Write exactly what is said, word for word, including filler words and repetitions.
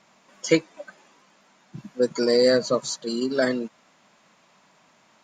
Thick, with layers of steel and